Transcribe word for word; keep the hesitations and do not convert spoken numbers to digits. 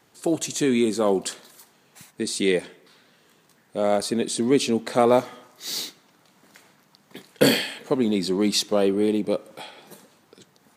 forty-two years old this year. Uh, it's in its original colour. Probably needs a respray really, but